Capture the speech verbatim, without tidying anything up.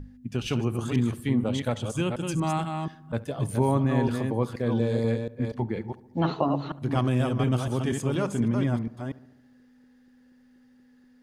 היא תרשום רווחים יפים וההשקעה תחזיר את עצמה, לתיאבון לחברות כאלה מתפוגג. נכון. וגם הרבה מהחברות הישראליות, אני מניח,